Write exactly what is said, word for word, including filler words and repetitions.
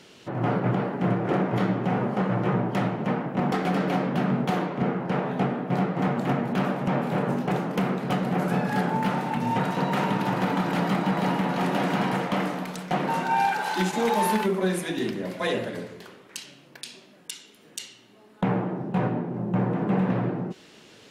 Еще одно суперпроизведение. Поехали.